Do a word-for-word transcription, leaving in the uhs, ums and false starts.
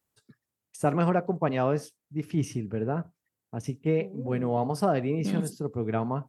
Estar mejor acompañado es difícil, ¿verdad? Así que, bueno, vamos a dar inicio a nuestro programa